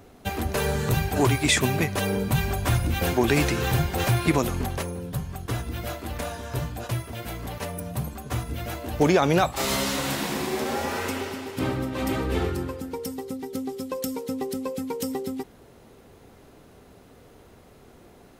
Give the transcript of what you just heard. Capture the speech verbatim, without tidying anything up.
পরি কি শুনবে? বলেই দি, কি বলো? পরি, আমি না